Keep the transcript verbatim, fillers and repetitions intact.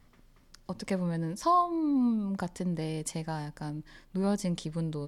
어떻게 보면은 섬 같은데 제가 약간 놓여진 기분도